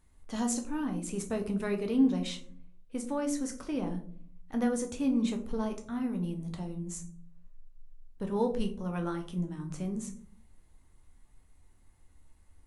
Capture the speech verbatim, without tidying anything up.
To her surprise, he spoke in very good English. His voice was clear, and there was a tinge of polite irony in the tones. "But all people are alike in the mountains."